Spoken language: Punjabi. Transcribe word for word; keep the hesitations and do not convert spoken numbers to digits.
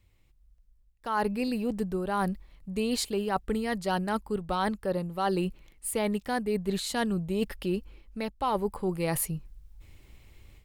ਕਾਰਗਿਲ ਯੁੱਧ ਦੌਰਾਨ ਦੇਸ਼ ਲਈ ਆਪਣੀਆਂ ਜਾਨਾਂ ਕੁਰਬਾਨ ਕਰਨ ਵਾਲੇ ਸੈਨਿਕਾਂ ਦੇ ਦ੍ਰਿਸ਼ਾਂ ਨੂੰ ਦੇਖ ਕੇ ਮੈਂ ਭਾਵੁਕ ਹੋ ਗਿਆ ਸੀ।